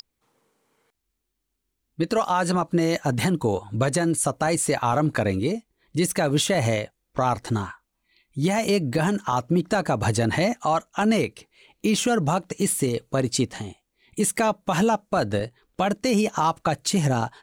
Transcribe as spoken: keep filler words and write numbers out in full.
मित्रों, आज हम अपने अध्ययन को भजन सत्ताईस से आरंभ करेंगे, जिसका विषय है प्रार्थना। यह एक गहन आत्मिकता का भजन है और अनेक ईश्वर भक्त इससे परिचित हैं। इसका पहला पद पढ़ते ही आपका चेहरा